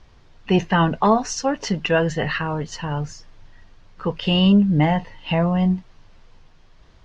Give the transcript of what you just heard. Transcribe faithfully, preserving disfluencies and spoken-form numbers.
They found all sorts of drugs at Howard's house: cocaine, meth, heroin.